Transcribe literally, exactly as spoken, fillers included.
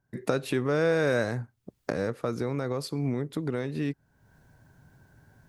A expectativa é, é fazer um negócio muito grande